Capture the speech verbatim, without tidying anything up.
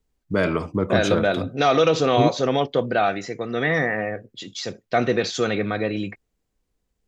Bello, bel Bello, bello. concetto. No, loro sono, Mm. sono molto bravi. Secondo me eh, ci ci sono tante persone che magari li